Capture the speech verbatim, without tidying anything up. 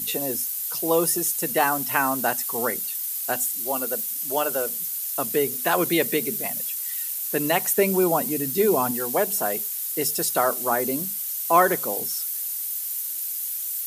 is closest to downtown, that's great. That's one of the one of the a big that would be a big advantage. The next thing we want you to do on your website is to start writing articles